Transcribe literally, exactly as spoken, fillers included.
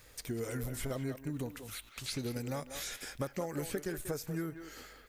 parce qu'elles vont faire mieux que nous dans tous ces domaines-là. Maintenant, le fait qu'elles fassent mieux